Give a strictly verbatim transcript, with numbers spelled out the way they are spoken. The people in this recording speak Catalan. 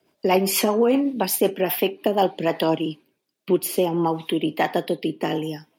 L'any següent va ser prefecte del pretori, potser amb autoritat a tot Itàlia.